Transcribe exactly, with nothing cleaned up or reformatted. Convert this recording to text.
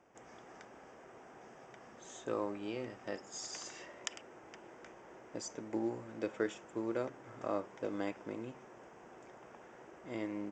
So yeah, that's that's the boot, the first boot up of the Mac Mini, and